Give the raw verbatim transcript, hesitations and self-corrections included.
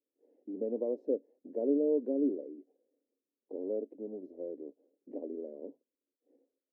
Jmenoval se Galileo Galilei. Kohler k němu vzhlédl. Galileo?